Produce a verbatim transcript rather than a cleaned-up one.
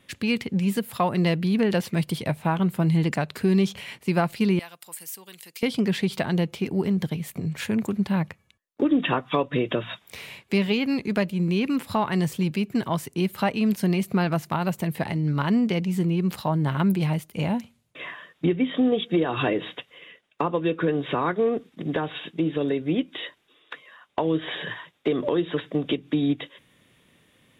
Spielt diese Frau in der Bibel? Das möchte ich erfahren von Hildegard König. Sie war viele Jahre Professorin für Kirchengeschichte an der T U in Dresden. Schönen guten Tag. Guten Tag, Frau Peters. Wir reden über die Nebenfrau eines Leviten aus Ephraim. Zunächst mal, was war das denn für ein Mann, der diese Nebenfrau nahm? Wie heißt er? Wir wissen nicht, wie er heißt. Aber wir können sagen, dass dieser Levit aus dem äußersten Gebiet